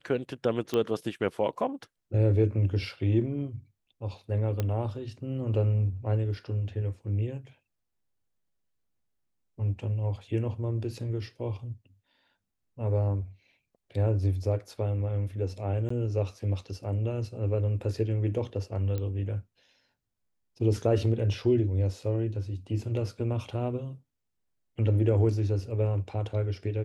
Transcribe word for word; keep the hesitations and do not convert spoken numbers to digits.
könnte, damit so etwas nicht mehr vorkommt? Naja, wir hatten geschrieben, auch längere Nachrichten und dann einige Stunden telefoniert. Und dann auch hier noch mal ein bisschen gesprochen. Aber ja, sie sagt zwar immer irgendwie das eine, sagt, sie macht es anders, aber dann passiert irgendwie doch das andere wieder. So das Gleiche mit Entschuldigung. Ja, sorry, dass ich dies und das gemacht habe. Und dann wiederholt sich das aber ein paar Tage später